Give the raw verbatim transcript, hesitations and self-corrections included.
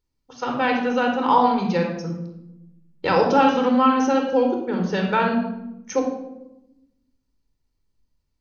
Sen belki de zaten almayacaktın. Ya o tarz durumlar mesela korkutmuyor mu seni? Ben çok